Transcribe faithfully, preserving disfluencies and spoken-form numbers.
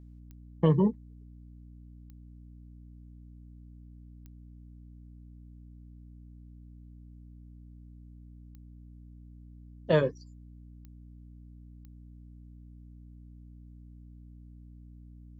Hı hı. Evet.